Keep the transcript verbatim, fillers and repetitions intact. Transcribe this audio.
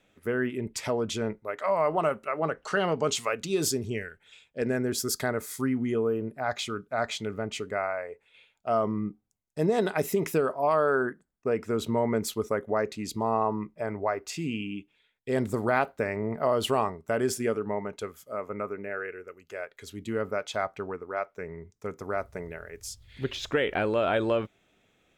very intelligent, like, oh, I want to I want to cram a bunch of ideas in here. And then there's this kind of freewheeling action action adventure guy. Um, and then I think there are like those moments with like Y T's mom and Y T and the rat thing. Oh, I was wrong. That is the other moment of of another narrator that we get, because we do have that chapter where the rat thing the, the rat thing narrates, which is great. I love I love